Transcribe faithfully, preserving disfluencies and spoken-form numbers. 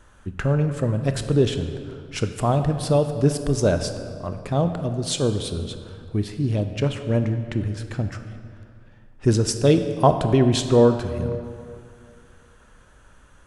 returning from an expedition, should find himself dispossessed on account of the services which he had just rendered to his country. His estate ought to be restored to him.